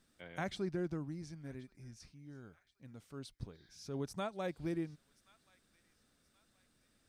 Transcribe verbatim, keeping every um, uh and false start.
Yeah, yeah. Actually, they're the reason that it is here in the first place. So it's not like they didn't